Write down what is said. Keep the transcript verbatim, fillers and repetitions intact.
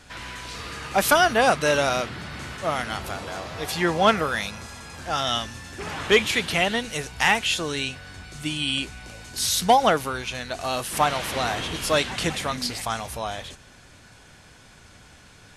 I found out that, uh, or not found out, if you're wondering, um, Big Tree Cannon is actually the smaller version of Final Flash. It's like Kid Trunks' Final Flash.